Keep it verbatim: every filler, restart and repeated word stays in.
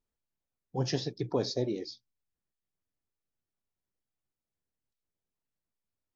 mucho este tipo de series.